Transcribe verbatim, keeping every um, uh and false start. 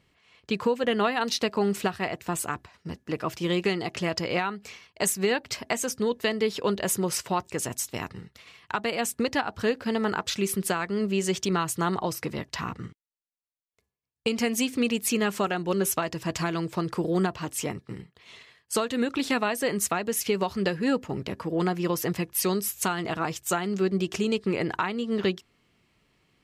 Die Kurve der Neuansteckungen flache etwas ab. Mit Blick auf die Regeln erklärte er, es wirkt, es ist notwendig und es muss fortgesetzt werden. Aber erst Mitte April könne man abschließend sagen, wie sich die Maßnahmen ausgewirkt haben. Intensivmediziner fordern bundesweite Verteilung von Corona-Patienten. Sollte möglicherweise in zwei bis vier Wochen der Höhepunkt der Coronavirus-Infektionszahlen erreicht sein, würden die Kliniken in einigen Regionen